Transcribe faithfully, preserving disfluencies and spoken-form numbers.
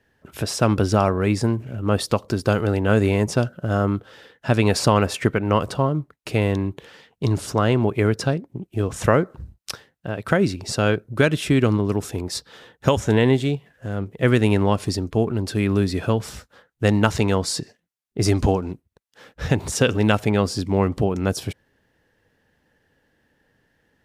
for some bizarre reason, uh, most doctors don't really know the answer. Um, having a sinus drip at night time can inflame or irritate your throat. Uh, crazy. So gratitude on the little things. Health and energy. Um, everything in life is important until you lose your health. Then nothing else is important. And certainly nothing else is more important. That's for sure.